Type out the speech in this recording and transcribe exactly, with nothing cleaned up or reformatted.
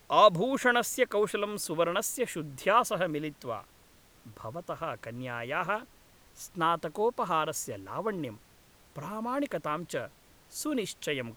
आभूषणस्य कौशलं सुवर्णस्य शुद्ध्या सह मिलित्वा भवतः कन्यायाः स्नातकोपहारस्य लावण्यं, प्रामाणिकतां च सुनिश्चयं करोति।